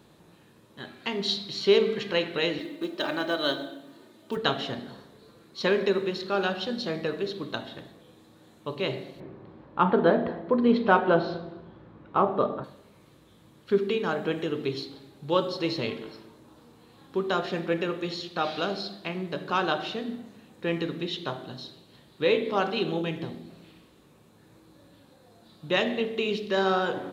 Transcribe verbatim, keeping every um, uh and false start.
Uh, and same strike price with another uh, put option, seventy rupees call option, seventy rupees put option. Okay, after that put the stop loss of fifteen or twenty rupees both the side. Put option twenty rupees stop loss and the call option twenty rupees stop loss. Wait for the momentum. Bank Nifty is the